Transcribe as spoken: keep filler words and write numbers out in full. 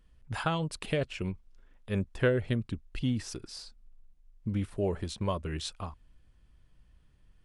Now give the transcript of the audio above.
The hounds catch him and tear him to pieces before his mother is up.